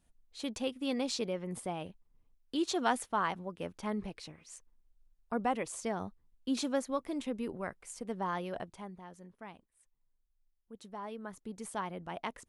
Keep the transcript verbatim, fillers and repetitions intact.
should take the initiative and say, each of us five will give ten pictures. Or better still, each of us will contribute works to the value of ten thousand francs, which value must be decided by experts.